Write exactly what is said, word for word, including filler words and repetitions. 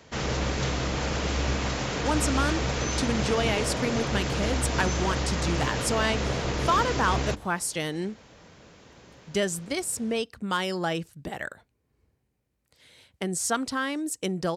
once a month to enjoy ice cream with my kids, I want to do that. So I thought about the question, does this make my life better? And sometimes indulging